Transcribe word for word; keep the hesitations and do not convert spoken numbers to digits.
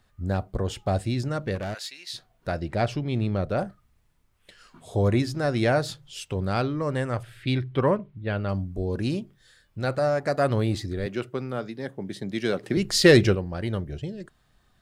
να προσπαθείς να περάσεις τα δικά σου μηνύματα χωρίς να διάς στον άλλον ένα φίλτρο για να μπορεί να τα κατανοήσει. Δηλαδή, ποιος μπορεί να δει την εκπομπή στην Digital τι βι, ξέρει και τον Μαρίνο ποιος είναι.